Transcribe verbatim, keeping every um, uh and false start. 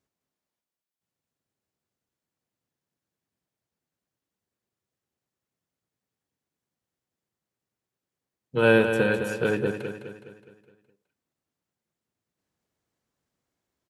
Evet evet öyle.